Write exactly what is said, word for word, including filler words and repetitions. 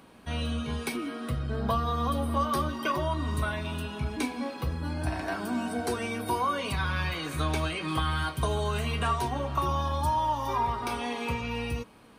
Bơ vơ chốn này em vui với ai rồi mà tôi đâu có hay.